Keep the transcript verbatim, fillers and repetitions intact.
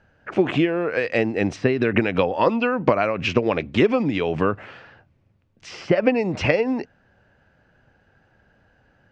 here and, and say they're going to go under, but I don't just don't want to give them the over. Seven and ten.